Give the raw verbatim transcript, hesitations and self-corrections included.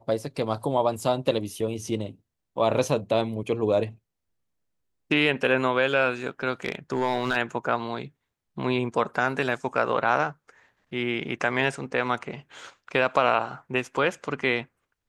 países que más como ha avanzado en televisión y cine, o ha resaltado en muchos lugares. Sí, en telenovelas yo creo que tuvo una época muy, muy importante, la época dorada, y, y también es un tema que queda para después porque